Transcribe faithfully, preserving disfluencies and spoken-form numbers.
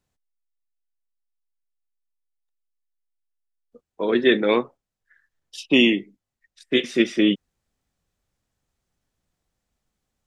Oye, ¿no? Sí, sí, sí, sí.